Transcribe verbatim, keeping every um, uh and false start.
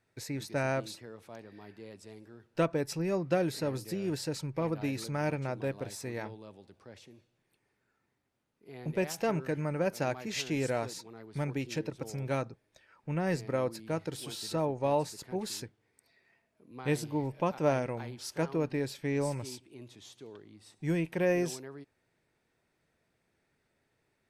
tēvs. Tāpēc lielu daļu savas dzīves esmu pavadījis mērenā depresijā. Un pēc tam, kad man vecāki izšķīrās, man bija četrpadsmit gadu, un aizbrauca katrs uz savu valsts pusi, es guvu patvērumu, skatoties filmas, jo ikreiz,